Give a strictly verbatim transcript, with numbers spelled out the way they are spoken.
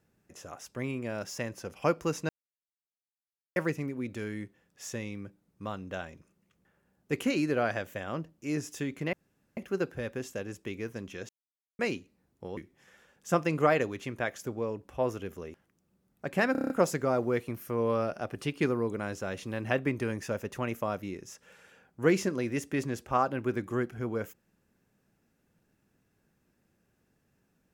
It's us, bringing a sense of hopelessness, everything that we do seem mundane. The key that I have found is to connect with a purpose that is bigger than just me or you, something greater which impacts the world positively. I came across a guy working for a particular organisation and had been doing so for twenty-five years. Recently, this business partnered with a group who were